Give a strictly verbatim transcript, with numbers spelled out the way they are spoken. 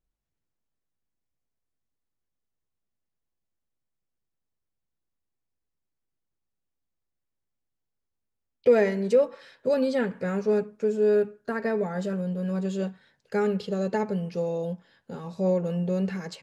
对，你就如果你想，比方说就是大概玩一下伦敦的话，就是刚刚你提到的大本钟，然后伦敦塔桥。